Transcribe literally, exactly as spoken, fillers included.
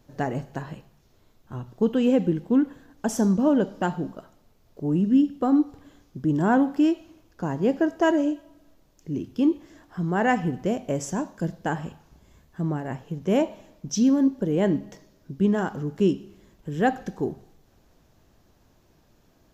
रहता है। आपको तो यह बिल्कुल असंभव लगता होगा, कोई भी पंप बिना रुके कार्य करता रहे, लेकिन हमारा हृदय ऐसा करता है। हमारा हृदय जीवन पर्यंत बिना रुके रक्त को